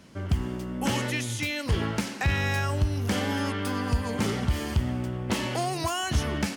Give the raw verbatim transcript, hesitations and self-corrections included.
O destino é um vulto, um anjo